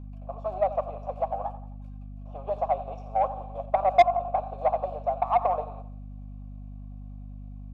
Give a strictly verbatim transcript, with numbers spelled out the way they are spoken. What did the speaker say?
咁所以咧就譬如七月一號啦，條約就係你情我願嘅，但係不平等條約係乜嘢？就係打到你